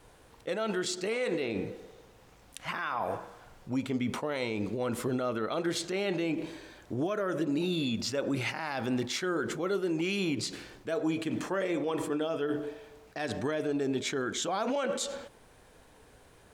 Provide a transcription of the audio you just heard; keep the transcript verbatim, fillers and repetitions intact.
and understanding how we can be praying one for another, understanding what are the needs that we have in the church, what are the needs that we can pray one for another as brethren in the church. So I want